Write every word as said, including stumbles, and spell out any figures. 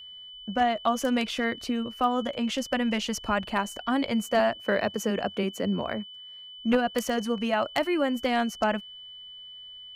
But also make sure to follow the Anxious But Ambitious podcast on Insta for episode updates and more. New episodes will be out every Wednesday on Spotify.